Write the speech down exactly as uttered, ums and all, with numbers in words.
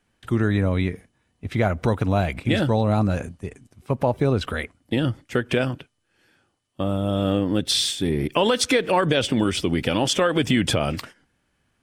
Scooter, you know, you, if you got a broken leg, you yeah. just roll around the, the football field. It's great. Yeah, tricked out. Uh, let's see. Oh, let's get our best and worst of the weekend. I'll start with you, Todd.